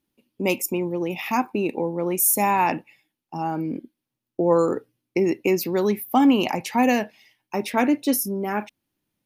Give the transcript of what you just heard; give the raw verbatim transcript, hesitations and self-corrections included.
makes me really happy or really sad, um, or is, is really funny. I try to, I try to just naturally